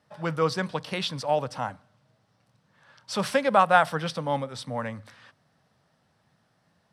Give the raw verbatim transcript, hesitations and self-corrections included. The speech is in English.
with those implications all the time. So think about that for just a moment this morning.